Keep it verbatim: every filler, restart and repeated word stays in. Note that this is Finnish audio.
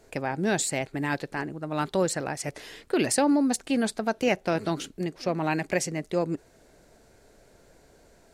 järkevää myös se, että me näytetään niin kuin tavallaan toisenlaisia. Kyllä se on mun mielestä kiinnostava tieto, että onko niin kuin suomalainen presidentti